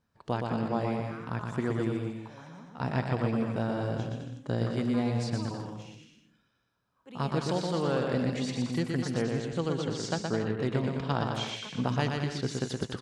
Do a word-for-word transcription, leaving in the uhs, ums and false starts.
black and white are clearly echoing the, the yin-yang symbol. Uh, there's also a, an interesting difference there. These pillars are separated, they don't touch, and the High Priestess sits between.